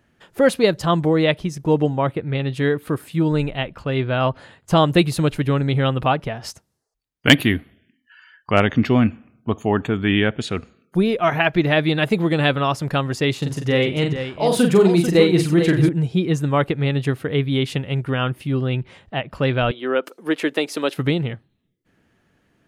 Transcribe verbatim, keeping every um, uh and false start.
First, we have Tom Boriak. He's a global market manager for fueling at Clayval. Tom, thank you so much for joining me here on the podcast. Thank you. Glad I can join. Look forward to the episode. We are happy to have you, and I think we're going to have an awesome conversation today. And today. also joining me today is Richard Hooton. He is the market manager for aviation and ground fueling at Clayval Europe. Richard, thanks so much for being here.